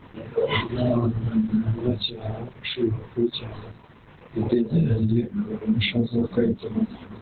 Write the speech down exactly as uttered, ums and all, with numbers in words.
n'abanyacyaha ushobora kuyicyaha yategereye umushaka ukayituma